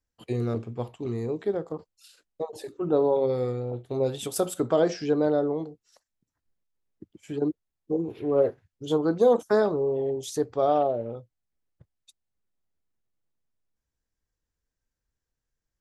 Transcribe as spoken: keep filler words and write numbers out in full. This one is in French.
Après, il y en a un peu partout, mais ok, d'accord. Non, c'est cool d'avoir euh, ton avis sur ça, parce que pareil, je suis jamais allé à Londres. Je suis jamais allé à Londres, ouais. J'aimerais bien le faire, mais je sais pas. euh.